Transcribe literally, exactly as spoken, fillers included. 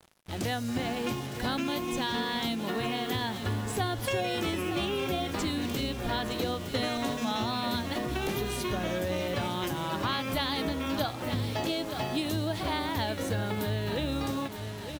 And there may come a time when a substrate is needed to deposit your film on, to sputter it on a hot diamond, or if you have some